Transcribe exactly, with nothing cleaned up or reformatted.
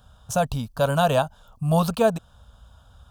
साठी करणाऱ्या मोजक्या